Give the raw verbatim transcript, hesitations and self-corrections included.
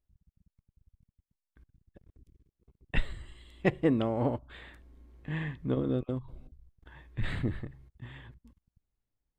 No, no, no, no.